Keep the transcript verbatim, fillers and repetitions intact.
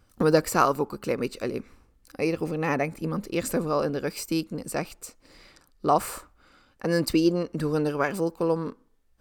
wat ik zelf ook een klein beetje, allee, als je erover nadenkt, iemand eerst en vooral in de rug steken, is echt laf. En een tweede, door een wervelkolom